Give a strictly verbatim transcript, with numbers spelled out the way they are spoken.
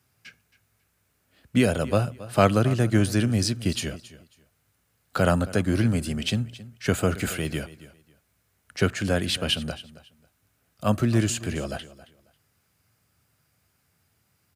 Bir araba farlarıyla gözlerimi ezip geçiyor. Karanlıkta görülmediğim için şoför küfrediyor. Çöpçüler iş başında. Ampulleri süpürüyorlar.